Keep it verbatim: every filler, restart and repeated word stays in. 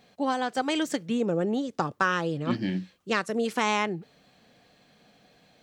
กลัวเราจะไม่รู้สึกดีเหมือนวันนี้อีกต่อไปเนาะอยากจะมีแฟน